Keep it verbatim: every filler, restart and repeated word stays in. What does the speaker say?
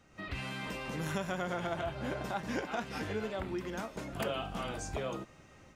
You don't think I'm leaving out? Uh, on a scale